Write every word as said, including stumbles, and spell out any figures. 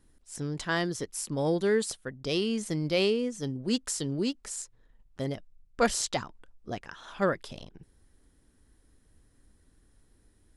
Sometimes it smolders for days and days and weeks and weeks. Then it bursts out like a hurricane.